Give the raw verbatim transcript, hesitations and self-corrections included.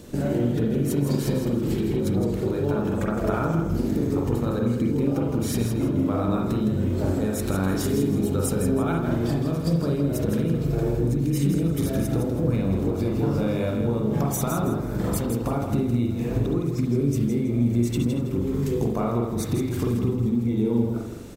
cem por cento dos brinquedos vão coletados pratados, aproximadamente oitenta por cento do Paraná tem esta, esse serviço da Sanepar. Nós acompanhamos também os investimentos que estão ocorrendo. Por exemplo, é, no ano passado, a Sanepar teve dois bilhões e meio em investimento, comparado ao custeio que foi em torno de um bilhão